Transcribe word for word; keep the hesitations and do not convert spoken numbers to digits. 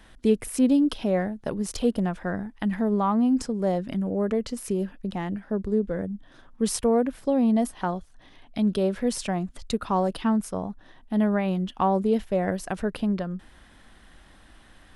The exceeding care that was taken of her, and her longing to live in order to see again her Bluebird, restored Florina's health, and gave her strength to call a council and arrange all the affairs of her kingdom.